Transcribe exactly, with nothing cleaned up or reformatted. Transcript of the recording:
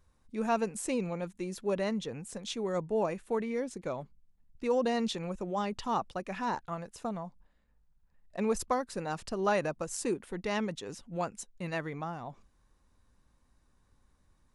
You haven't seen one of these wood engines since you were a boy forty years ago. The old engine with a wide top like a hat on its funnel, and with sparks enough to light up a suit for damages once in every mile.